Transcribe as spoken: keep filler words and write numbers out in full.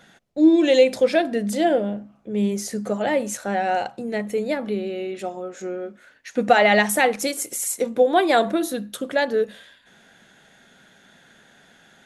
Ou l'électrochoc de te dire, euh, mais ce corps-là, il sera inatteignable et genre, je, je peux pas aller à la salle. Tu sais, c'est- c'est- pour moi, il y a un peu ce truc-là de